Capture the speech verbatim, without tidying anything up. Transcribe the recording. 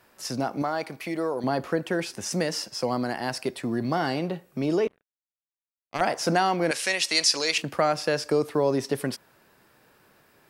This is not my computer or my printer, it's the Smith's, so I'm going to ask it to remind me later. All right, so now I'm going to finish the installation process, go through all these different